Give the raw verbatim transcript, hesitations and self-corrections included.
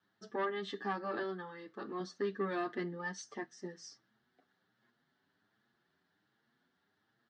He was born in Chicago, Illinois, but mostly grew up in West Texas.